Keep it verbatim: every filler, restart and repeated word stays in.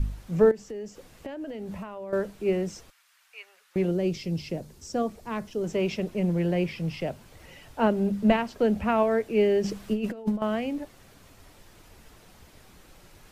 versus feminine power is in relationship, self-actualization in relationship. Um, masculine power is ego mind.